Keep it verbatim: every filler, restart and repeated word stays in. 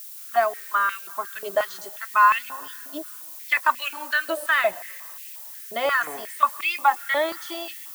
para uma oportunidade de trabalho e que acabou não dando certo, né? Assim, sofri bastante,